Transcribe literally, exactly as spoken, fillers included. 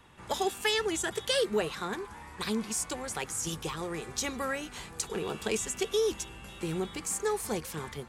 The whole family's at the Gateway, hon. ninety stores like Z Gallery and Gymboree, twenty-one places to eat, the Olympic Snowflake Fountain,